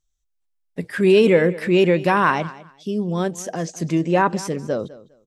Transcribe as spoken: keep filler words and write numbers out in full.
The creator, creator God, he wants us to do the opposite of those.